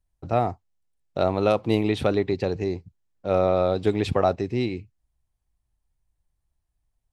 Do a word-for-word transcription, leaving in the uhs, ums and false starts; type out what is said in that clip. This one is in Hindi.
था। अ, मतलब अपनी इंग्लिश वाली टीचर थी, अ, जो इंग्लिश पढ़ाती थी।